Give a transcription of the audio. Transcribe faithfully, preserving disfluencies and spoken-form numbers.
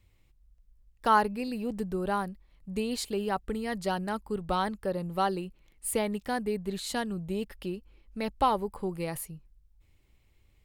ਕਾਰਗਿਲ ਯੁੱਧ ਦੌਰਾਨ ਦੇਸ਼ ਲਈ ਆਪਣੀਆਂ ਜਾਨਾਂ ਕੁਰਬਾਨ ਕਰਨ ਵਾਲੇ ਸੈਨਿਕਾਂ ਦੇ ਦ੍ਰਿਸ਼ਾਂ ਨੂੰ ਦੇਖ ਕੇ ਮੈਂ ਭਾਵੁਕ ਹੋ ਗਿਆ ਸੀ।